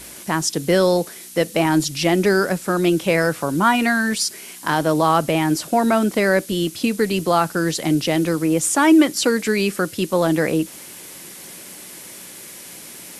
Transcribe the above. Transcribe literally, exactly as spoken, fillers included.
passed a bill that bans gender-affirming care for minors. Uh, the law bans hormone therapy, puberty blockers, and gender reassignment surgery for people under eight.